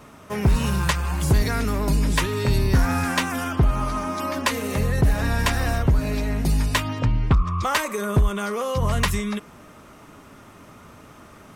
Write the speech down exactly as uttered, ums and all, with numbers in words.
My girl wanna roll one thing.